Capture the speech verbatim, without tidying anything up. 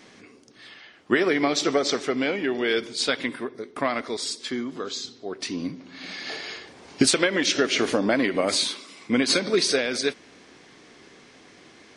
Really, most of us are familiar with Second Chronicles two, verse fourteen. It's a memory scripture for many of us when it simply says, if